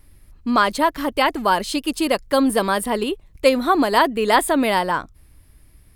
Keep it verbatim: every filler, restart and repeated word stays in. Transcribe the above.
माझ्या खात्यात वार्षिकीची रक्कम जमा झाली तेव्हा मला दिलासा मिळाला.